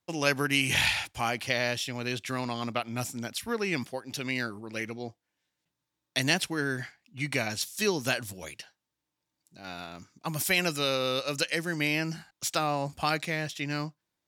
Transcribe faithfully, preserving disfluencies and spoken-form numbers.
celebrity podcast, you know, they just drone on about nothing that's really important to me or relatable. And that's where you guys fill that void. Uh, I'm a fan of the of the Everyman style podcast, you know.